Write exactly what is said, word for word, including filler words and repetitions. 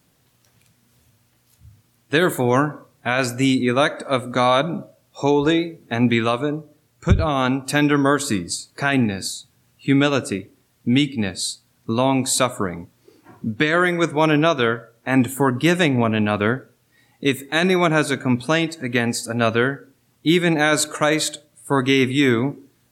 Therefore, as the elect of God, holy and beloved, put on tender mercies, kindness, humility, meekness, long-suffering, bearing with one another and forgiving one another. If anyone has a complaint against another, even as Christ forgave you,